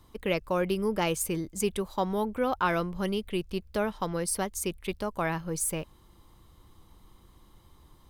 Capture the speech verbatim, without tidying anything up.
এক ৰেকৰ্ডিঙো গাইছিল যিটো সমগ্ৰ আৰম্ভণি কৃতিত্বৰ সময়ছোৱাত চিত্ৰিত কৰা হৈছে।